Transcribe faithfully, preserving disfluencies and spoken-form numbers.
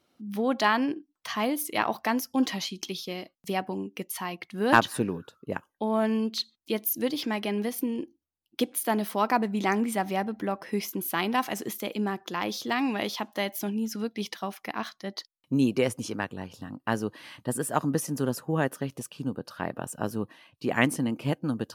wo dann teils ja auch ganz unterschiedliche Werbung gezeigt wird. Absolut, ja. Und jetzt würde ich mal gerne wissen, gibt es da eine Vorgabe, wie lang dieser Werbeblock höchstens sein darf? Also ist der immer gleich lang? Weil ich habe da jetzt noch nie so wirklich drauf geachtet. Nee, der ist nicht immer gleich lang. Also das ist auch ein bisschen so das Hoheitsrecht des Kinobetreibers. Also die einzelnen Ketten und